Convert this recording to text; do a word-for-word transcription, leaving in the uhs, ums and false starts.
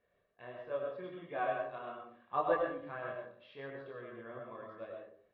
and so the two of you guys, um i'll let you kind of share the story in your own words, but